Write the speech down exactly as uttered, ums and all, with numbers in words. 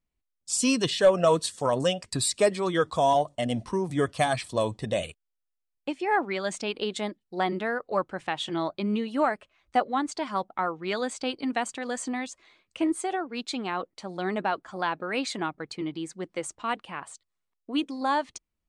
See the show notes for a link to schedule your call and improve your cash flow today. If you're a real estate agent, lender, or professional in New York that wants to help our real estate investor listeners, consider reaching out to learn about collaboration opportunities with this podcast. We'd love to